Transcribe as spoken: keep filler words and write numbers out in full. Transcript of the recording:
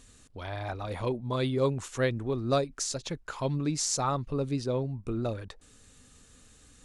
Well, I hope my young friend will like such a comely sample of his own blood.